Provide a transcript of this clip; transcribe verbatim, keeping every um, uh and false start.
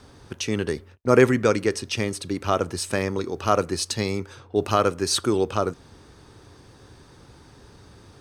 opportunity. Not everybody gets a chance to be part of this family or part of this team or part of this school or part of